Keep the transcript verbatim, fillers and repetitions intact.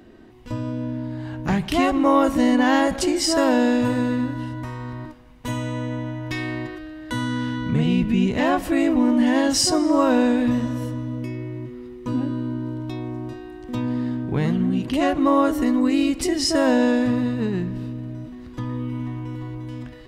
I get more than I deserve. Maybe everyone has some worth. When we get more than we deserve,